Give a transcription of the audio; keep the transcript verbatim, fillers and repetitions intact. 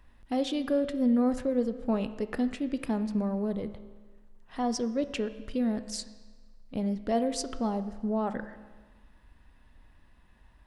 As you go to the northward of the point, the country becomes more wooded, has a richer appearance, and is better supplied with water.